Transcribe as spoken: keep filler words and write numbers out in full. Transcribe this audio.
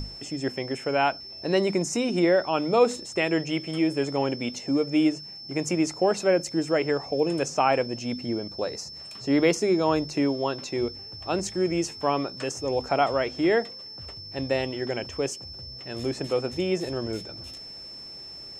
Just use your fingers for that. And then you can see here on most standard G P Us, there's going to be two of these. You can see these coarse threaded screws right here holding the side of the G P U in place. So you're basically going to want to unscrew these from this little cutout right here, and then you're going to twist and loosen both of these and remove them.